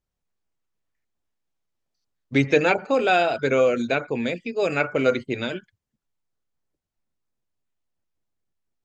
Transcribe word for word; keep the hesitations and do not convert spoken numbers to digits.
¿Viste Narco, la, pero el Narco México o Narco el original?